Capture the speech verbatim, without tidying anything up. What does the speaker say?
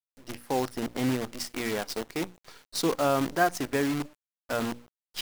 default in any of these areas. Okay, so um, that's a very um,